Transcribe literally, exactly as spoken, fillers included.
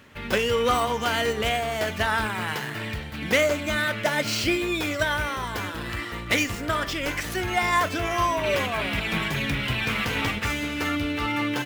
Былого лета меня тащило из ночи к свету.